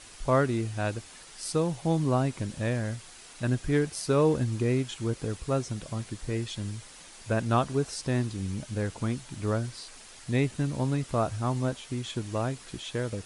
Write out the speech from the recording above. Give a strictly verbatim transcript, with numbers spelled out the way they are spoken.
party had so homelike an air, and appeared so engaged with their pleasant occupation, that notwithstanding their quaint dress, Nathan only thought how much he should like to share their